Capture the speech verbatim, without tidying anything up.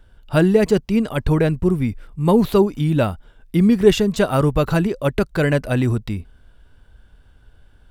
हल्ल्याच्या तीन आठवड्यांपूर्वी मौसौईला इमिग्रेशनच्या आरोपाखाली अटक करण्यात आली होती.